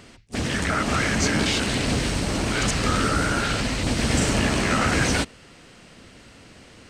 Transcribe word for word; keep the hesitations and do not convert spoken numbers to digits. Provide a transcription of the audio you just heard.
Got my attention. Let's burn.